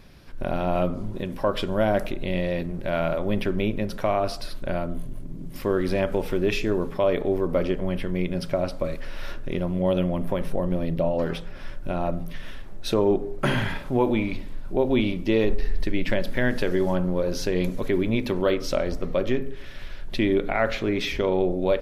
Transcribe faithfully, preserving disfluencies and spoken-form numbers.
um, in Parks and Rec, in uh, winter maintenance costs. Um, for example, for this year, we're probably over budget in winter maintenance costs by, you know, more than one point four million dollars. Um, so what we what we did, to be transparent to everyone, was saying, okay, we need to right size the budget to actually show what